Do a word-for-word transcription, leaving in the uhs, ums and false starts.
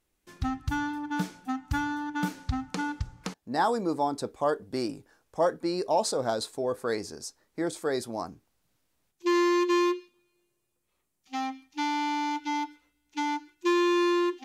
Now we move on to part B. Part B also has four phrases. Here's phrase one.